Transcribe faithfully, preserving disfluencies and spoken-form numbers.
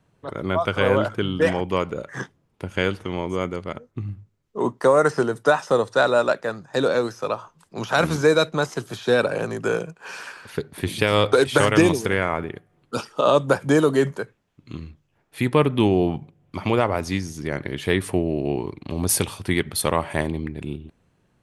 انا بكره بقى تخيلت الموضوع ضحك. ده، تخيلت الموضوع ده فعلا. والكوارث اللي بتحصل وبتاع، لا لا كان حلو قوي الصراحه، ومش عارف ازاي ده اتمثل في الشارع يعني ده. في في الشارع في الشوارع اتبهدلوا المصرية يعني. عادية. اه اتبهدلوا جدا. مم. في برضو محمود عبد العزيز، يعني شايفه ممثل خطير بصراحة، يعني من